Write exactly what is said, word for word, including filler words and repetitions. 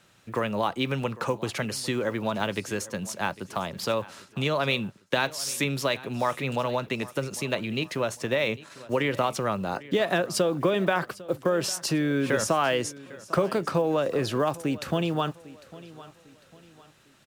growing a lot, even when Coke was trying to sue everyone out of existence at the time. So, Neil, I mean, that seems like a marketing one oh one thing. It doesn't seem that unique to us today. What are your thoughts around that? Yeah, uh, so going back first to sure. the size, Coca-Cola is roughly twenty-one